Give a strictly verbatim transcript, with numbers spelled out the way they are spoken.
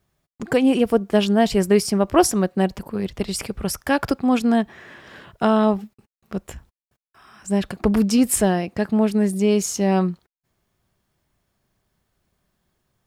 Я вот даже, знаешь, я задаюсь этим вопросом, это, наверное, такой риторический вопрос. Как тут можно, а, вот, знаешь, как побудиться, как можно здесь... А...